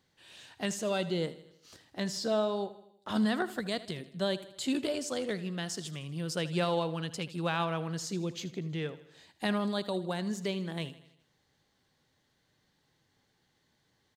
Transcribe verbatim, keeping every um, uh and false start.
And so I did. And so I'll never forget, dude. Like two days later, he messaged me and he was like, yo, I want to take you out. I want to see what you can do. And on like a Wednesday night,